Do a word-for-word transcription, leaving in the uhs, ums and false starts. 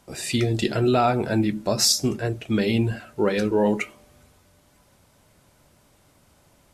fielen die Anlagen an die Boston and Maine Railroad.